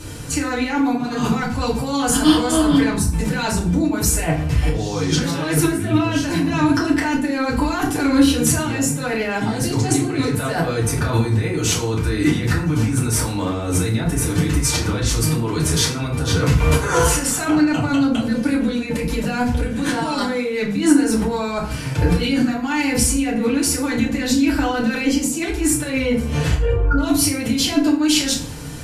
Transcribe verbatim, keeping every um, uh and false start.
Ціла яма, у мене два колеса, просто прям відразу бум і все. Ой, прийшлося викликати евакуатор, що ціла історія. Сьогодні привітав цікаву ідею, що от яким би бізнесом зайнятися в дві тисячі двадцять шостому році, шиномонтажем. Це саме, напевно, буде прибульний такий, так, прибутковий бізнес, бо їх немає, всі, я дивлюсь, сьогодні теж їхала, до речі, стільки стоїть хлопців і дівчат, тому що ж